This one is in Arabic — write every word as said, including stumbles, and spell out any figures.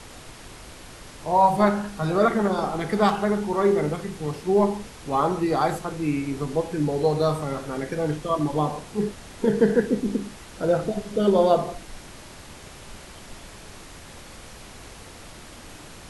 اه فاهم، خلي بالك انا انا كده هحتاجك قريب، انا داخل في مشروع وعندي عايز حد يظبط لي الموضوع ده، فاحنا على كده هنشتغل مع بعض. هنحتاج نشتغل مع بعض.